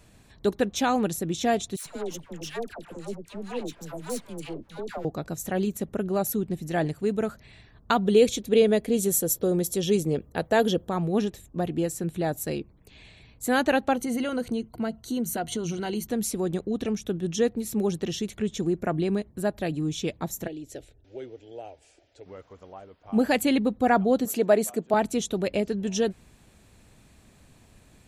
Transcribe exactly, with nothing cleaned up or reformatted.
Доктор Чалмерс обещает, что как австралийцы проголосуют на федеральных выборах, облегчит время кризиса стоимости жизни, а также поможет в борьбе с инфляцией. Сенатор от партии «Зеленых» Ник Макким сообщил журналистам сегодня утром, что бюджет не сможет решить ключевые проблемы, затрагивающие австралийцев. Мы хотели бы поработать с лейбористской партией, чтобы этот бюджет